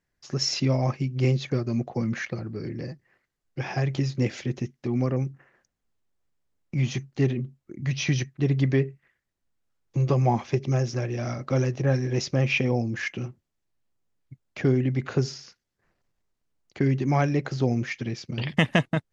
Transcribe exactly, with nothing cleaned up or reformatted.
Aslında siyahi genç bir adamı koymuşlar böyle. Ve herkes nefret etti. Umarım yüzükleri, güç yüzükleri gibi bunu da mahvetmezler ya. Galadriel resmen şey olmuştu. Köylü bir kız. Köyde mahalle kızı olmuştu resmen.